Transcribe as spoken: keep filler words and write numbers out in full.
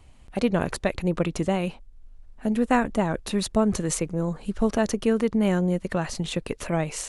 I did not expect anybody today." And without doubt, to respond to the signal, he pulled out a gilded nail near the glass and shook it thrice.